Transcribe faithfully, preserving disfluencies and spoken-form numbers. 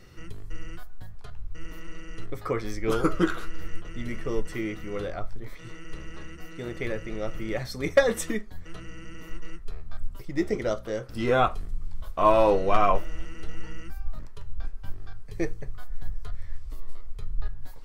Of course he's cool. You'd be cool too if you wore that outfit. He only take that thing off if he absolutely had to. He did take it off though. Yeah. Oh wow.